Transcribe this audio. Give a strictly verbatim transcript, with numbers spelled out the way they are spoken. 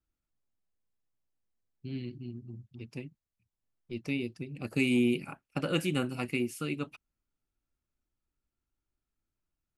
嗯嗯嗯，也对，也对，也对，啊，可以啊，他的二技能还可以设一个